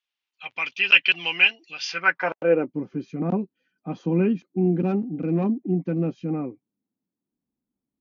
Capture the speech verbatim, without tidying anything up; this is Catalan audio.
A partir d'aquest moment, la seva carrera professional assoleix un gran renom internacional.